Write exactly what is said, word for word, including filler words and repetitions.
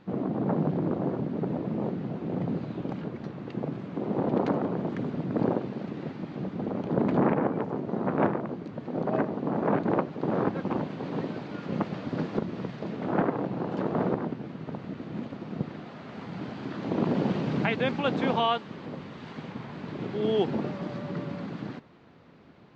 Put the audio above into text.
Hey, don't pull it too hard. Ooh.